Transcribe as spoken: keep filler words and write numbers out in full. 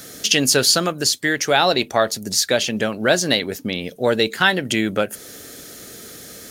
So some of the spirituality parts of the discussion don't resonate with me, or they kind of do, but